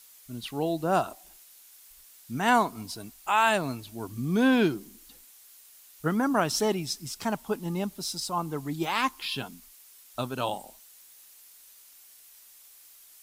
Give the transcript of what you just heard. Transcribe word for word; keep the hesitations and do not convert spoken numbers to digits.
when it's rolled up. Mountains and islands were moved. Remember, I said he's, he's kind of putting an emphasis on the reaction of it all.